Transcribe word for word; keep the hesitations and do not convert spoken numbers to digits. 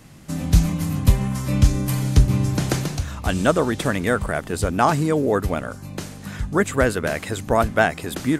Another returning aircraft is a Nahi Award winner. Rich Rezabek has brought back his beautiful